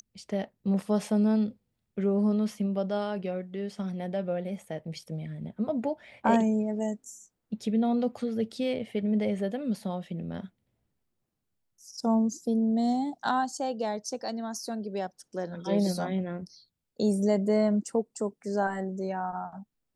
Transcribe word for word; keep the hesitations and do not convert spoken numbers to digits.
İşte Mufasa'nın ruhunu Simba'da gördüğü sahnede böyle hissetmiştim yani. Ama bu e, Ay evet. iki bin on dokuzdaki filmi de izledin mi, son filmi? Son filmi. Aa şey gerçek animasyon gibi yaptıklarını Aynen, diyorsun. aynen. İzledim. Çok çok güzeldi ya.